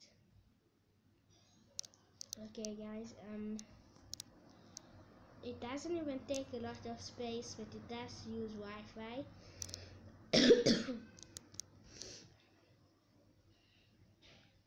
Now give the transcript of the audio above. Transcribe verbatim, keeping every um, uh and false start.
Okay guys, um it doesn't even take a lot of space, but it does use Wi-Fi.